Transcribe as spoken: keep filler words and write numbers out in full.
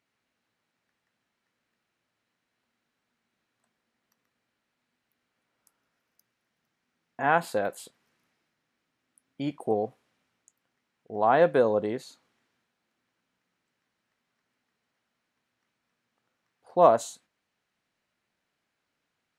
Assets equal liabilities plus